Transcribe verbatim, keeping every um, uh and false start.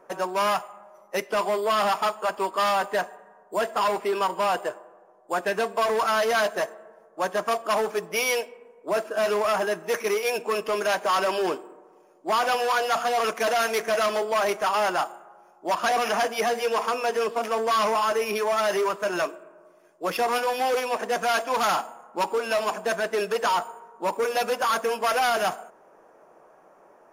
عباد الله اتقوا الله حق تقاته واسعوا في مرضاته وتدبروا آياته وتفقهوا في الدين واسألوا أهل الذكر إن كنتم لا تعلمون. واعلموا أن خير الكلام كلام الله تعالى وخير الهدي هدي محمد صلى الله عليه وآله وسلم وشر الأمور محدثاتها وكل محدثة بدعة وكل بدعة ضلالة